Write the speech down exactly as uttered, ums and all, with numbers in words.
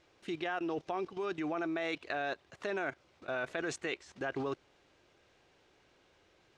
If you got no punk wood, you want to make uh, thinner uh, feather sticks that will